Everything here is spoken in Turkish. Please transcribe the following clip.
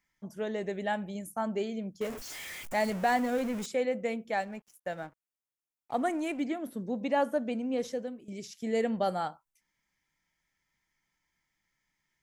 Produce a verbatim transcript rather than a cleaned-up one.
kontrol edebilen bir insan değilim ki. Yani ben öyle bir şeyle denk gelmek istemem. Ama niye biliyor musun? Bu biraz da benim yaşadığım ilişkilerim bana